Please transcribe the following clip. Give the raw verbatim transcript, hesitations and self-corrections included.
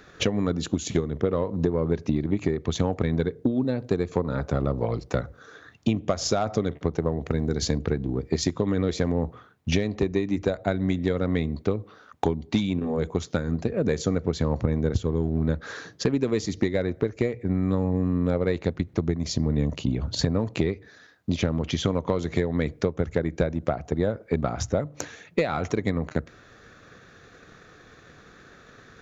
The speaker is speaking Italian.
Facciamo una discussione, però devo avvertirvi che possiamo prendere una telefonata alla volta. In passato ne potevamo prendere sempre due, e siccome noi siamo gente dedita al miglioramento continuo e costante, adesso ne possiamo prendere solo una. Se vi dovessi spiegare il perché non avrei capito benissimo neanch'io, se non che diciamo ci sono cose che ometto per carità di patria e basta, e altre che non capisco.